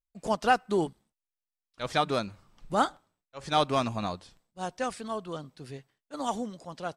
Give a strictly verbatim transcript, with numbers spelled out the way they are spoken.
o contrato do... É o final do ano. Hã? É o final do ano, Ronaldo. Vai até o final do ano, tu vê. Eu não arrumo um contrato.